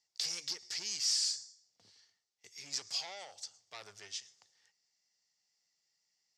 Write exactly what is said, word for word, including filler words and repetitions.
can't get peace. He's appalled by the vision.